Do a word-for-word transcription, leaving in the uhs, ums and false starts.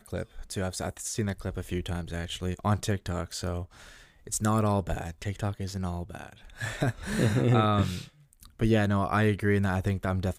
clip too. I've, I've seen that clip a few times actually on TikTok, so it's not all bad. TikTok isn't all bad. um, but yeah, no, I agree in that. I think I'm definitely